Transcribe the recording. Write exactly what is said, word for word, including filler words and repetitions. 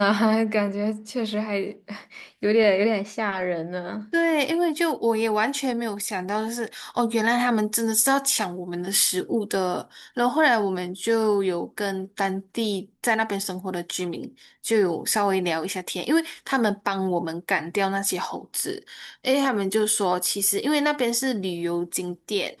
啊，感觉确实还有点有点吓人呢。对，因为就我也完全没有想到，就是哦，原来他们真的是要抢我们的食物的。然后后来我们就有跟当地在那边生活的居民就有稍微聊一下天，因为他们帮我们赶掉那些猴子，因为他们就说，其实因为那边是旅游景点。